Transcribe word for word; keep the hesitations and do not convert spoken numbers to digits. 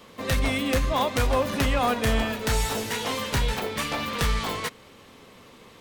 زندگی خواب و خیاله